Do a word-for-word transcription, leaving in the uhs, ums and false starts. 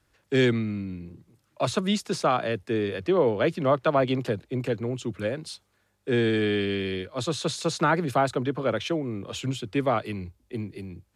Øhm, og så viste det sig, at, øh, at det var jo rigtigt nok, der var ikke indkaldt, indkaldt nogen suppleant. Øh, og så, så, så snakkede vi faktisk om det på redaktionen, og syntes, at det var en, en, en